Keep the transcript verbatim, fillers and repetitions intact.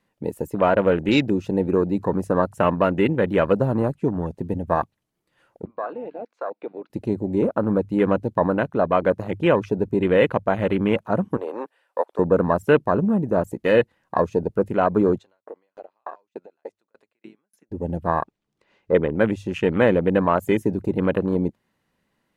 මේ සැසිවාරවලදී දූෂණ විරෝධී කොමිසමක් සම්බන්ධයෙන් වැඩි අවධානයක් යොමුව තිබෙනවා. බලයලත් සෞඛ්‍ය වෘත්තිකයෙකුගේ අනුමැතිය මත පමණක් ලබාගත හැකි ඖෂධ පිරිවැය කපා හැරීමේ අරමුණෙන් ඔක්තෝබර් මාස පළමුවැනිදා සිට ඖෂධ ප්‍රතිලාභ යෝජනා ක්‍රමය කරා ඖෂධ ලයිස්තුගත කිරීම සිදුවනවා. එමෙන්ම විශේෂයෙන්ම එළඹෙන මාසයේ සිදු කිරීමට නියමිත